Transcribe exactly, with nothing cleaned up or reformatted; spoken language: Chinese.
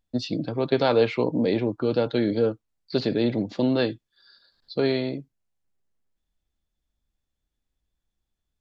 情。他说对他来说，每一首歌他都有一个自己的一种分类，所以